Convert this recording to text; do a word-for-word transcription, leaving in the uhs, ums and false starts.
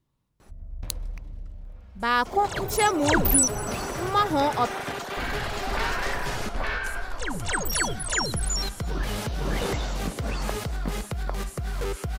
Baako nchemu du mma ho op